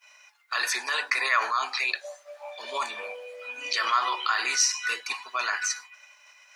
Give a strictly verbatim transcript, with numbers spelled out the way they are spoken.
Al final crea un ángel homónimo llamado Alice de tipo balance.